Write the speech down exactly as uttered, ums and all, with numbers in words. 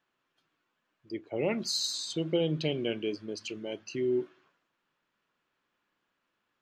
The current superintendent is Mister Matthew